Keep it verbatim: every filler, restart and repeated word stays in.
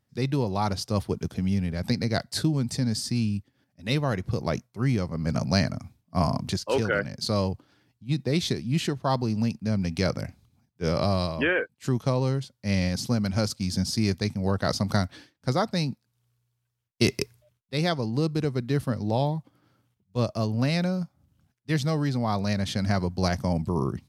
they do a lot of stuff with the community. I think they got two in Tennessee, and they've already put like three of them in Atlanta. Um, just killing okay. it. So you they should you should probably link them together. The uh, yeah. True Colors and Slim and Huskies, and see if they can work out some kind. Because I think it, it they have a little bit of a different law, but Atlanta, there's no reason why Atlanta shouldn't have a black-owned brewery.